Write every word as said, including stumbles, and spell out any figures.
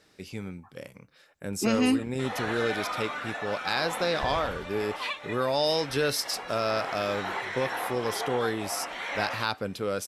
a human being. And so mm-hmm. we need to really just take people as they are. They, we're all just uh, a book full of stories that happen to us